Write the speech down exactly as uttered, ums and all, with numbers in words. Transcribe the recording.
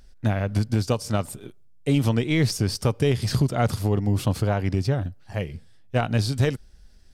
Nou ja, dus, dus dat is inderdaad een van de eerste strategisch goed uitgevoerde moves van Ferrari dit jaar. Hey. Ja, dus het hele